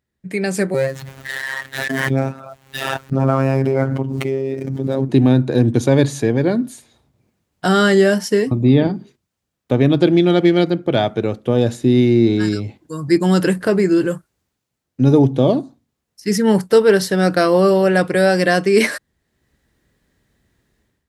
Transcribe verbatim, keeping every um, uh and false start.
Argentina se puede. La- no la voy a agregar porque puta, últimamente empecé a ver Severance Ah, ya sé. un día. Todavía no termino la primera temporada, pero estoy así. Vi como tres capítulos. ¿No te gustó? Sí, sí me gustó, pero se me acabó la prueba gratis.